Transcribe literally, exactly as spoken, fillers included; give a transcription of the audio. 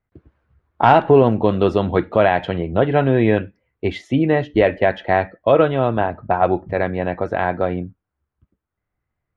Ápolom, gondozom, hogy karácsonyig nagyra nőjön, és színes gyertyácskák, aranyalmák, bábuk teremjenek az ágain.